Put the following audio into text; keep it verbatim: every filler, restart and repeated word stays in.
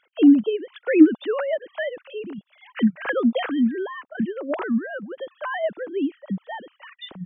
Amy gave a scream of joy at the sight of Katie and cuddled down in her lap under the warm rug with a sigh of relief and satisfaction.